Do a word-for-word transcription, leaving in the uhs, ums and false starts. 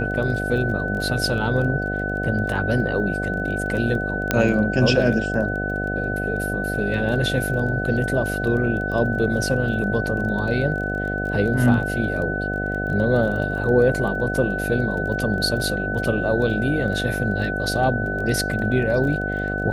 كام فيلم او مسلسل عمله كان تعبان قوي، كان بيتكلم او ايوه ما كانش قادر فعلا. يعني انا شايف انه ممكن يطلع في دور الاب مثلا لبطل معين هينفع فيه قوي، انما هو يطلع بطل فيلم او بطل مسلسل البطل الاول ليه، انا شايف ان هيبقى صعب وريسك كبير قوي.